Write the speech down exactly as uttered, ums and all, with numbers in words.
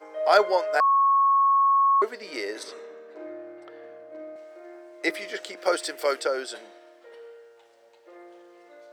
I want that. Over the years, if you just keep posting photos and